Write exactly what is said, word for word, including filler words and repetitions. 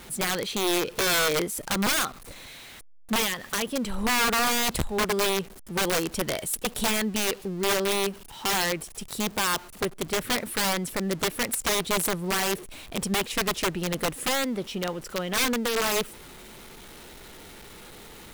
now that she is a mom. Man, I can totally, totally relate to this. It can be really hard to keep up with the different friends from the different stages of life and to make sure that you're being a good friend, that you know what's going on in their life.